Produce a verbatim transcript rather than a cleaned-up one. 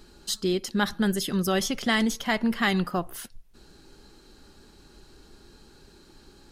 steht, macht man sich um solche Kleinigkeiten keinen Kopf.